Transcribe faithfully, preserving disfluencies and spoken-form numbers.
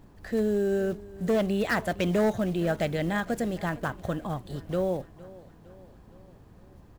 คือเดือนนี้อาจจะเป็นโดคนเดียวแต่เดือนหน้าก็จะมีการปรับคนออกอีกโด